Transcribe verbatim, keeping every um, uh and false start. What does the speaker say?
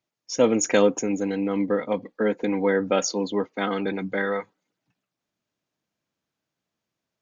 Seven skeletons and a number of earthenware vessels were found in a barrow.